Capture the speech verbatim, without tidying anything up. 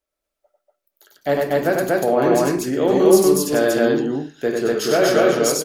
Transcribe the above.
At, at that point, the owners will tell you that your treasures